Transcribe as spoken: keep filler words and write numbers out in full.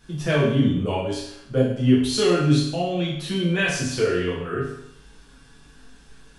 He tells you, novice, that the absurd is only too necessary on earth.